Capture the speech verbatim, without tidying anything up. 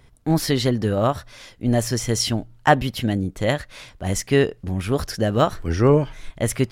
On se gèle dehors, une association à but humanitaire. Bah, est-ce que, bonjour tout d'abord. Bonjour. Est-ce que